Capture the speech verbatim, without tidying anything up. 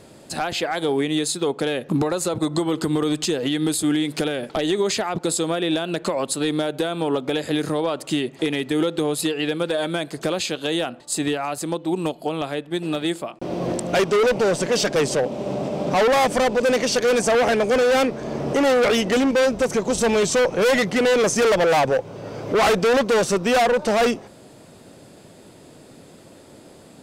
Haashi Cagaweyne iyo sidoo kale barasaabka gobolka Maroodijeex iyo mas'uuliyiin kale ayagoo shacabka Soomaaliland ka codsaday maadaama la galay xilli roobaadkii inay dawladda hoose ciidamada ammaanka kala shaqeeyaan sidii caasimadu u noqon lahayd mid nadiif ah ay dawladda hoose ka shaqeyso hawlaha fara badan ka shaqeynaysa waxay noqonayaan inay wacyigelin badan dadka ku sameeyso heegankiina in la sii laba laabo waxay dawladda hoose diyaar u tahay